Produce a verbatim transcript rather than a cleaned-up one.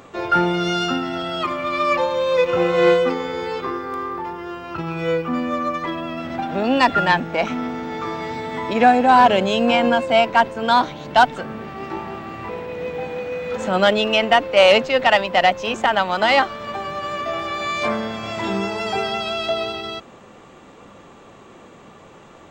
文学なんていろいろある人間の生活の一つ。その人間だって宇宙から見たら小さなものよ。